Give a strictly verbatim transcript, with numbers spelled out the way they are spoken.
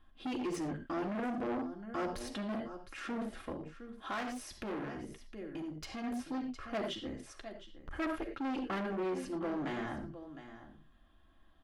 He is an honorable, obstinate, truthful, high-spirited, intensely prejudiced, perfectly unreasonable man.